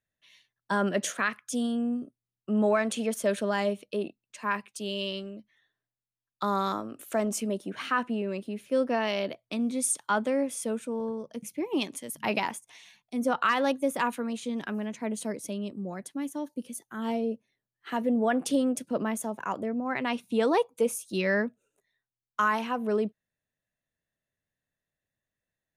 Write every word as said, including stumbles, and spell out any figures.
um, attracting more into your social life, attracting um, friends who make you happy, who make you feel good, and just other social experiences, I guess. And so I like this affirmation. I'm going to try to start saying it more to myself because I have been wanting to put myself out there more. And I feel like this year I have really